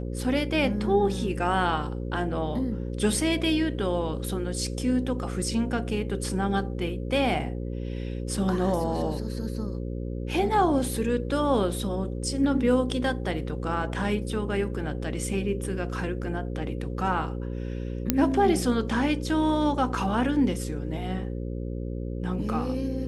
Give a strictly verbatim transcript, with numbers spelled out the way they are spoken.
それで頭皮があの、うん、女性でいうとその子宮とか婦人科系とつながっていて、そのヘナをするとそっちの病気だったりとか体調が良くなったり生理痛が軽くなったりとか、やっぱりその体調が変わるんですよね。なんか